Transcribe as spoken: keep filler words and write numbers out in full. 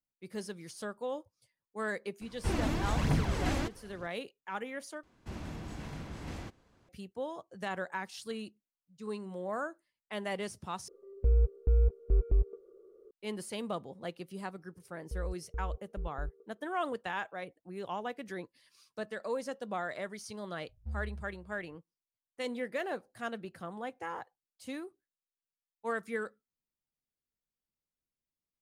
because of your circle, where if you just step out to the left and to the right, out of your circle, people that are actually doing more, and that is possible in the same bubble. Like if you have a group of friends, they're always out at the bar. Nothing wrong with that, right? We all like a drink, but they're always at the bar every single night, partying, partying, partying. Then you're going to kind of become like that too. Or if you're